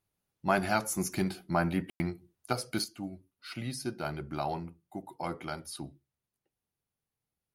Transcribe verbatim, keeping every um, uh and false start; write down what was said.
Mein Herzenskind, mein Liebling, das bist du, schließe deine blauen Guckäuglein zu.